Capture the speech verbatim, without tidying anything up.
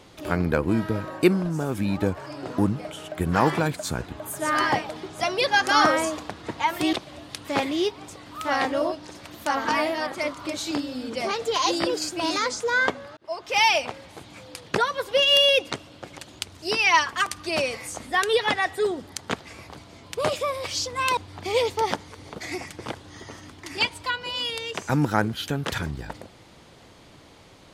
sprangen darüber immer wieder und genau gleichzeitig. Zwei, Samira raus! Emily, verliebt, verlobt, verheiratet, geschieden. Könnt ihr echt nicht schneller schlagen? Okay. Top Speed! Yeah, ab geht's. Samira dazu. Schnell, Hilfe. Jetzt komme ich. Am Rand stand Tanja.